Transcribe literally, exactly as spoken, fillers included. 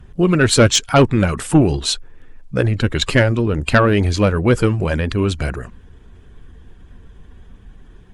Women are such out-and-out fools. Then he took his candle and, carrying his letter with him, went into his bedroom.